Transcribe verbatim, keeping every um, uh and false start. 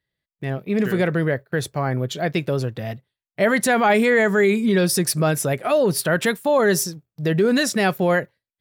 You know, even True. if we got to bring back Chris Pine, which I think those are dead. Every time I hear every, you know, six months, like, oh, Star Trek four is, they're doing this now for it.